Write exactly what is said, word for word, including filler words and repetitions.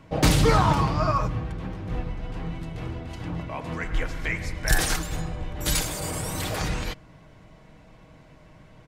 I'll break your face back.